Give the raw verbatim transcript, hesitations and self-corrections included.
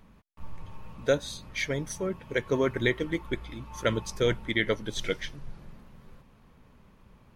Thus, Schweinfurt recovered relatively quickly from its third period of destruction.